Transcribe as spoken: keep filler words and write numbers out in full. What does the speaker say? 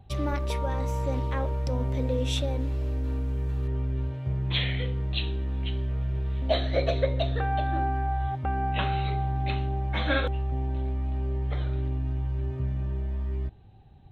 Much worse than outdoor pollution.